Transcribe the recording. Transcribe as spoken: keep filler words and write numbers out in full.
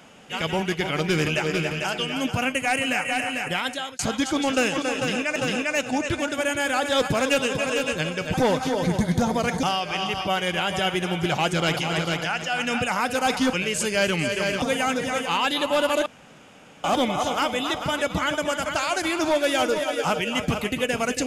കബൗണ്ടിക്ക് കടന്നു വരില്ല. അതൊന്നും പറഞ്ഞിട്ട് കാര്യമില്ല. രാജാവ് ശ്രദ്ധിക്കുന്നുണ്ട്. നിങ്ങളെ നിങ്ങളെ കൂട്ടിക്കൊണ്ടുവരാനാ രാജാവ് പറഞ്ഞത്. ആ വെള്ളിപ്പാനെ രാജാവിന് മുമ്പിൽ ഹാജരാക്കി. രാജാവിന് മുമ്പിൽ ഹാജരാക്കി പോലീസുകാരും ആലിന് പോലെ ആ വെള്ളിപ്പാന്റെ പാണ്ഡം താഴെ വീണു പോകുകയാണ്. ആ വെള്ളിപ്പ കിട്ടിക്കടെ വരച്ചു